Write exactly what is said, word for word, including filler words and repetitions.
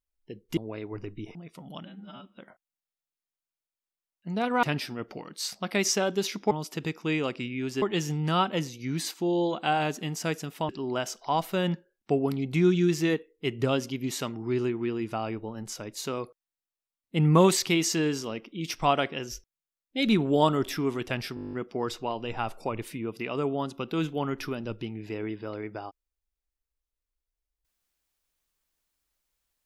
the different way where they behave from one another. And that retention reports. Like I said, this report is typically, like you use it, is not as useful as insights and funnels less often, but when you do use it, it does give you some really, really valuable insights. So in most cases, like each product has maybe one or two of retention reports while they have quite a few of the other ones, but those one or two end up being very, very valuable.